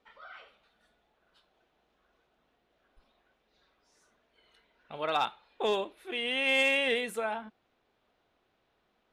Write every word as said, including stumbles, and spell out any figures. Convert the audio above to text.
Então bora lá. Ô, Freeza!